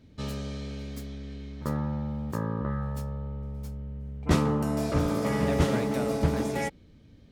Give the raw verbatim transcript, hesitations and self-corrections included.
Everywhere I go, I see